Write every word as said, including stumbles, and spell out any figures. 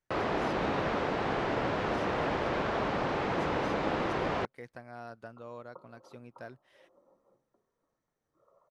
que están ah, dando ahora con la acción y tal.